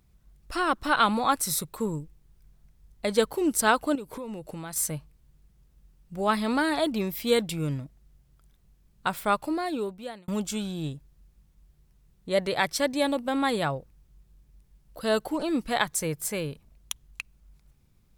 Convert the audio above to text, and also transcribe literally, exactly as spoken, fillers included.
Paapa amo ate sukuu. Agya Kumtaa kɔ ne kurom Kumase. Boahema adi mfe aduonu. Afrakoma yɛ obi a ne ho dwo yie. Yɛde akyɛdeɛ no bɛma yaw. Kwaku mpɛ ateetee.